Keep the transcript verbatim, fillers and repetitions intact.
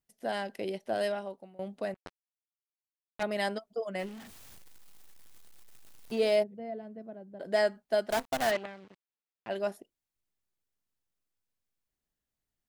está, que ella está debajo como un puente, caminando un túnel. Y es de adelante para atrás, de, de atrás para adelante, algo así.